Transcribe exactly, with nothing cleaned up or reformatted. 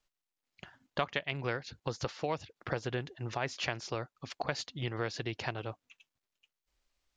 Doctor Englert was the fourth president and vice-chancellor of Quest University Canada.